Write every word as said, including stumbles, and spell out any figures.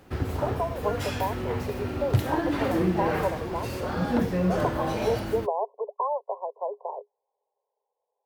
Your loss without the high price tag.